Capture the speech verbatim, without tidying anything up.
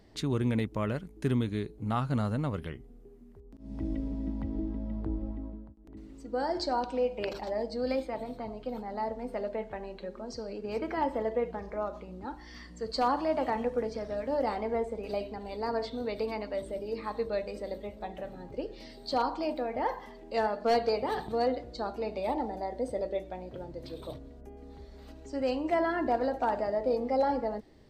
ஒருங்கிணைப்பாளர் திருமிகு நாகநாதன் அவர்கள். வேர்ல்ட் சாக்லேட் டே, அதாவது ஜூலை செவன்த் அன்றைக்கி நம்ம எல்லாருமே செலிப்ரேட் பண்ணிகிட்ருக்கோம். ஸோ இது எதுக்காக செலிப்ரேட் பண்ணுறோம் அப்படின்னா, ஸோ சாக்லேட்டை கண்டுபிடிச்சதோட ஒரு அனிவர்சரி, லைக் நம்ம எல்லா வருஷமும் wedding anniversary, happy birthday celebrate பண்ணுற மாதிரி சாக்லேட்டோட பர்த்டே தான் வேர்ல்ட் சாக்லேட் டேயாக நம்ம எல்லாருமே செலிப்ரேட் பண்ணிட்டு வந்துட்டுருக்கோம். ஸோ இது எங்கெல்லாம் டெவலப் ஆகுது, அதாவது எங்கெல்லாம் இதை வந்து